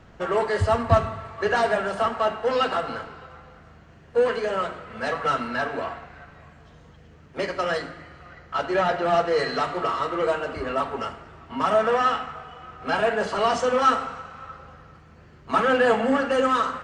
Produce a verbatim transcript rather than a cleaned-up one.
ලෝකේ සම්පත් බෙදා ගන්න සම්පත් පොල්ල ගන්න. කෝටි ගණන් මරුණා මරුවා. මේක තමයි අධිරාජ්‍යවාදයේ ලකුණ අඳුර ගන්න තියෙන ලකුණ. මරනවා, මරන්න සලසනවා, මරන්න මුහුණ දෙනවා.